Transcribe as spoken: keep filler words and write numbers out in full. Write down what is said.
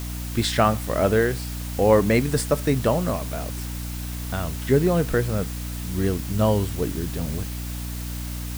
be strong for others, or maybe the stuff they don't know about. Um, you're the only person that really knows what you're doing with